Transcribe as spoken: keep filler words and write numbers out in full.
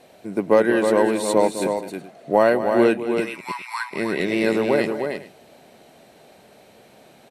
The butter is always salted. Why would it in any other way?